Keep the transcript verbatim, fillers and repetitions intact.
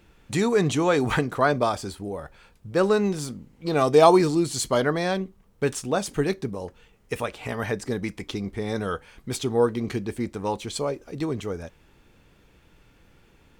do enjoy when Crime Bosses war. Villains, you know, they always lose to Spider-Man, but it's less predictable if, like, Hammerhead's going to beat the Kingpin or Mister Morgan could defeat the Vulture, so I, I do enjoy that.